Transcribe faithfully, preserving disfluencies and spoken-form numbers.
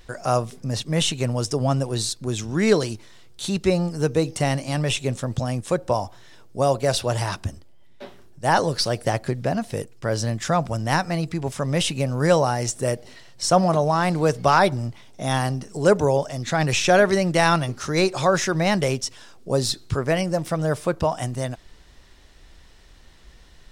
of Michigan was the one that was was really keeping the Big Ten and Michigan from playing football. Well, guess what happened? That looks like that could benefit President Trump when that many people from Michigan realized that someone aligned with Biden and liberal and trying to shut everything down and create harsher mandates was preventing them from their football. And then